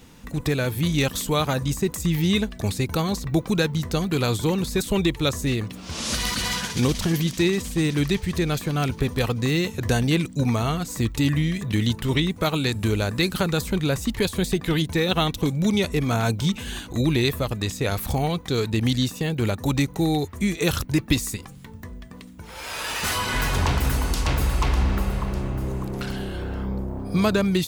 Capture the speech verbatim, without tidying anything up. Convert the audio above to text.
Coûté la vie hier soir à dix-sept civils. Conséquence, beaucoup d'habitants de la zone se sont déplacés. Notre invité, c'est le député national P P R D, Daniel Ouma. Cet élu de l'Ituri parle de la dégradation de la situation sécuritaire entre Bunia et Mahagi, où les F A R D C affrontent des miliciens de la Codeco U R D P C. Madame, Messieurs,